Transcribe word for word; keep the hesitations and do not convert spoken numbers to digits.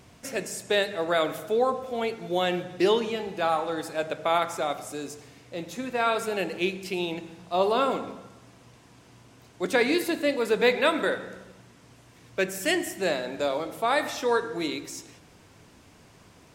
had spent around four point one billion dollars at the box offices in two thousand eighteen alone, which I used to think was a big number. But since then, though, in five short weeks,